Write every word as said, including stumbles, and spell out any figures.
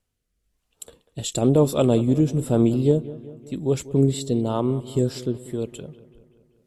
Er stammte aus einer jüdischen Familie, die ursprünglich den Namen Hirschl führte.